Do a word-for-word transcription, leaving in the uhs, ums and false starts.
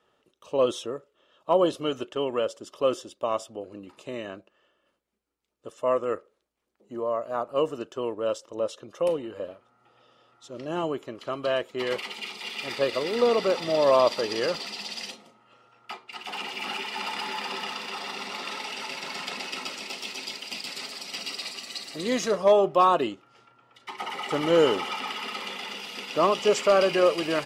closer. Always move the tool rest as close as possible when you can. The farther you are out over the tool rest, the less control you have. So now we can come back here and take a little bit more off of here. And use your whole body to move. Don't just try to do it with your